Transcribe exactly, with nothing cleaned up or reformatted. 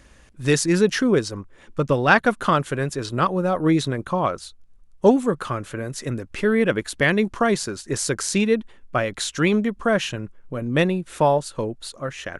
This is a truism, but the lack of confidence is not without reason and cause. Overconfidence in the period of expanding prices is succeeded by extreme depression when many false hopes are shattered.